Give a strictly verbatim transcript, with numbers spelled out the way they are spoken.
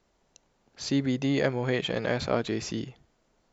C B D M O H and S R J C